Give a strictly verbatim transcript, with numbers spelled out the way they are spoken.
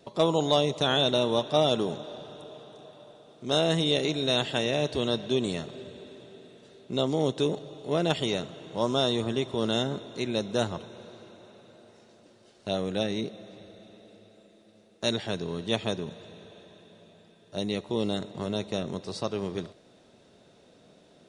وقول الله تعالى: وقالوا ما هي إلا حياتنا الدنيا نموت ونحيا وما يهلكنا إلا الدهر. هؤلاء ألحدوا وجحدوا أن يكون هناك متصرف في